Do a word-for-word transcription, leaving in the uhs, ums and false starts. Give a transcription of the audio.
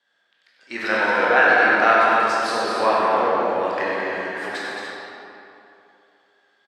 Et vraiment global et pas d'une conception de voir le monde ou voir quelqu'un.